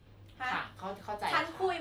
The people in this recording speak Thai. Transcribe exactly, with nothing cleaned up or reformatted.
ค่ะเขาเข้าใจฉันคุย